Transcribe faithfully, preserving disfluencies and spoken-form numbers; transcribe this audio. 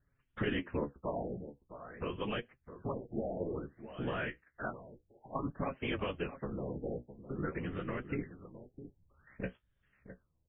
pretty close by. So the like wall is like, I'm talking about this from living in the Northeast. Yes.